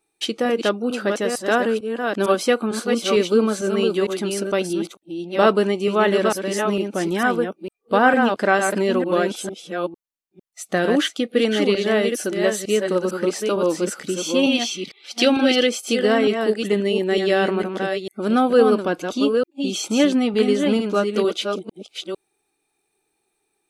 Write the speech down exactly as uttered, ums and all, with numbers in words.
Считай, обуть хотя старый, но во всяком случае вымазанные дегтем сапоги. Бабы надевали расписные понявы, парни красные рубахи. Старушки принаряжаются для светлого Христового воскресения в темные растягаи, купленные на ярмарке, в новые лопатки и снежной белизны платочки.